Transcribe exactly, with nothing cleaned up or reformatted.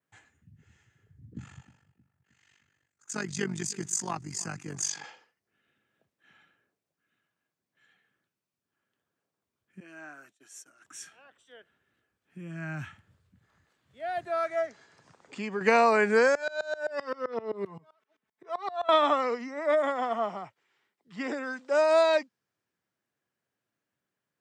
Looks like Jim just gets sloppy seconds. Yeah, it just sucks. Action. Yeah. Yeah, doggy. Keep her going. Oh, oh yeah. Get her done.